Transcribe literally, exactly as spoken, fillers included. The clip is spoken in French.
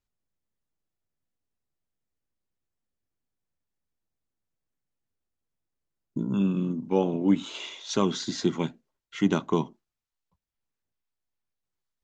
Hmm, bon, oui, ça aussi c'est vrai. Je suis d'accord.